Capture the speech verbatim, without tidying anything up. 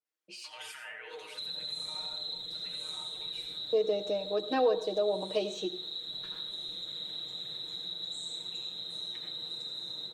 对对对，我那我觉得我们可以一起